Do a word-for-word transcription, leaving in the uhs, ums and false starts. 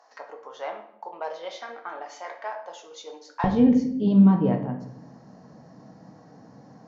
que proposem convergeixen en la cerca de solucions àgils i immediates.